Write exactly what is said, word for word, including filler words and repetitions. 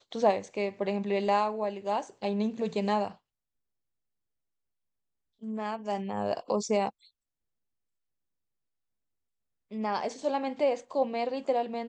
Tú sabes que, por ejemplo, el agua, el gas, ahí no incluye nada. Nada, nada. O sea, nada. Eso solamente es comer literalmente